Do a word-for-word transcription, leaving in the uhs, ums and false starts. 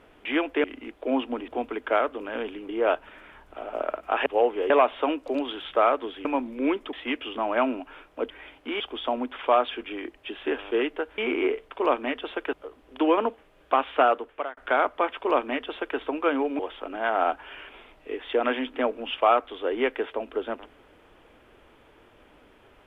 Um tempo e com os municípios complicado, né? Ele ia a, a revolve a relação com os estados e muitos municípios, não é um, uma discussão muito fácil de, de ser feita, e particularmente essa questão do ano passado para cá, particularmente essa questão ganhou moça, né? A, esse ano a gente tem alguns fatos aí, a questão, por exemplo,